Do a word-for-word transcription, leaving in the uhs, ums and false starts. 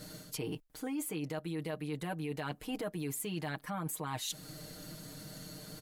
Please see w w w dot p w c dot com slash